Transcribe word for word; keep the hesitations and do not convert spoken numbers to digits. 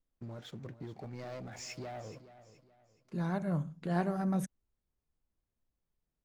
almuerzo porque yo comía demasiado. Claro, claro, además